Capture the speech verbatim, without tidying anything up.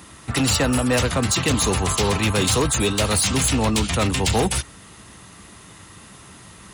Teknisianina miaraka amintsika amin'izao vaovao riva izao Joel Rasilofo no hanolotra ny vaovao.